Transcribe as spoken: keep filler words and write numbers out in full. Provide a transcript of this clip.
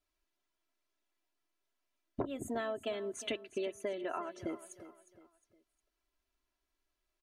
He is now again strictly a solo artist.